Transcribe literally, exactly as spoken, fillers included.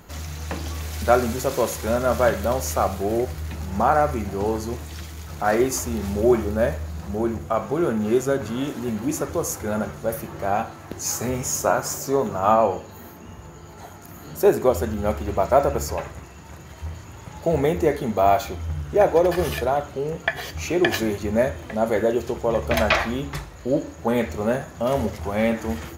da linguiça toscana vai dar um sabor maravilhoso a esse molho, né? Molho à bolonhesa de linguiça toscana, que vai ficar sensacional. Vocês gostam de nhoque de batata, pessoal? Comentem aqui embaixo. E agora eu vou entrar com cheiro verde, né? Na verdade eu estou colocando aqui o coentro, né? Amo coentro.